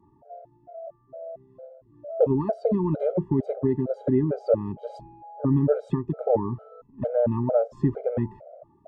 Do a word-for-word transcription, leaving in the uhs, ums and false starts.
The last thing I want to do before we take a break in this video is uh, just remember to start the core, and then I want to see if we can make